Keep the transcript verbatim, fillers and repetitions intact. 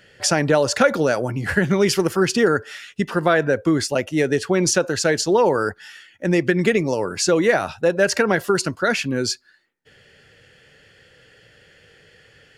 signed Dallas Keuchel that one year, and at least for the first year, he provided that boost. Like, yeah, the Twins set their sights lower, and they've been getting lower. So yeah, that, that's kind of my first impression is